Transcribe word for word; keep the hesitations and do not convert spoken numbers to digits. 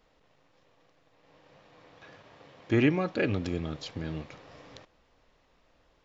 перемотай на двенадцать минут